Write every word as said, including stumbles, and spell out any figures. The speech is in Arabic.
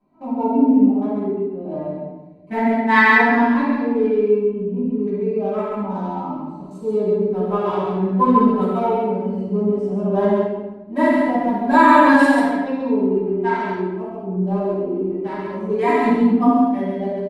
كانت لما حد يجيب اللي هي رحمة شخصية جديدة طلعت من كل متفوق مفيش دنيا سمير غانم، لا كتب لها نشر حلو بتاع الحكم ده بتاع الفظيع يعني